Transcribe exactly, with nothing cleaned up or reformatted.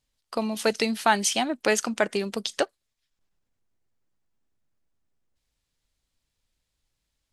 ¿Cómo fue tu infancia? ¿Me puedes compartir un poquito?